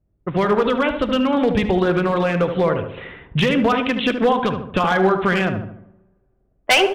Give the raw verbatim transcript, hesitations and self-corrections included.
Florida, where the rest of the normal people live in Orlando, Florida. Jane Blankenship, welcome to I Work for Him. Thank